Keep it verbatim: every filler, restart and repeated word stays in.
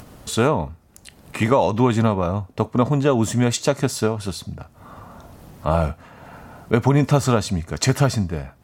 어요. 귀가 어두워지나 봐요. 덕분에 혼자 웃으며 시작했어요. 하셨습니다. 아유, 왜 본인 탓을 하십니까? 제 탓인데.